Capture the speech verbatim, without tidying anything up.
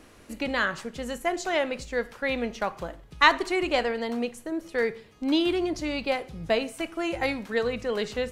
Ganache, which is essentially a mixture of cream and chocolate. Add the two together and then mix them through, kneading until you get basically a really delicious